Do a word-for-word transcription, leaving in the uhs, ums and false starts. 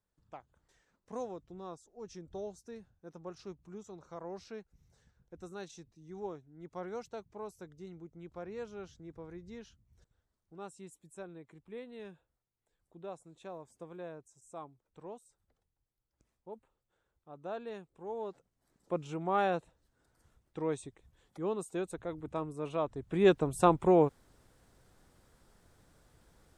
Так, провод у нас очень толстый, это большой плюс, он хороший. Это значит, его не порвешь так просто, где-нибудь не порежешь, не повредишь. У нас есть специальное крепление, куда сначала вставляется сам трос. Оп. А далее провод поджимает тросик. И он остается как бы там зажатый. При этом сам провод